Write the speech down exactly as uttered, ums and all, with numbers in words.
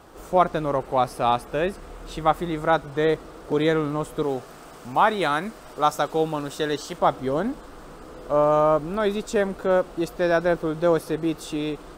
foarte norocoasă astăzi și va fi livrat de curierul nostru Marian la sacou, mănușele și papion. Noi zicem că este de-a dreptul deosebit și